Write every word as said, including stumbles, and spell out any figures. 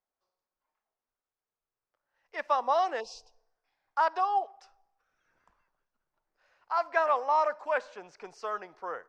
If I'm honest, I don't. I've got a lot of questions concerning prayer.